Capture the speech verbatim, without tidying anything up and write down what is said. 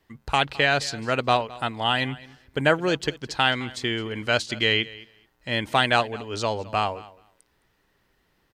podcasts and read about online, but never really took the time to investigate and find out what it was all about.